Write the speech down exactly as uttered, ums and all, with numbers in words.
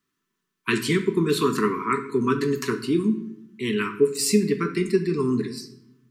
Al tiempo comenzó a trabajar como administrativo en la Oficina de Patentes de Londres.